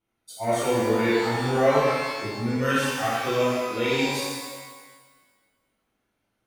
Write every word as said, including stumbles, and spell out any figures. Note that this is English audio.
also rooted Amuro with numerous ocular blades.